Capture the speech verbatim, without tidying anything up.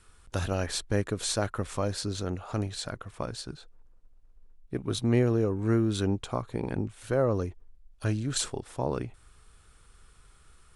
that I spake of sacrifices and honey sacrifices. It was merely a ruse in talking, and verily a useful folly.